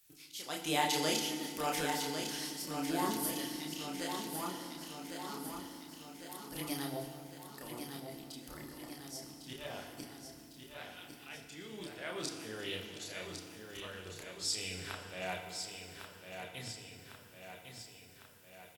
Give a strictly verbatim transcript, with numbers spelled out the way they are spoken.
She liked the adulation, brought her adulation, brought her adulation, brought that one, brought that one. But again, I won't go again. I won't be deeper into it. Again, I won't. Yeah, yeah. I do. That was very interesting. That was very part of the seeing how that, seeing how that, seeing how that, seeing how that.